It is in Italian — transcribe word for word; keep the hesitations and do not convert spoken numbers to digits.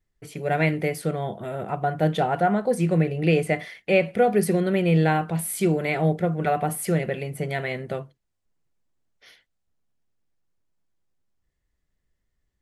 sicuramente sono eh, avvantaggiata, ma così come l'inglese. È proprio secondo me nella passione, ho proprio la passione per l'insegnamento.